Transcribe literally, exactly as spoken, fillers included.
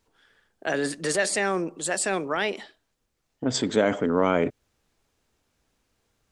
Uh, does, does that sound does that sound right? That's exactly right.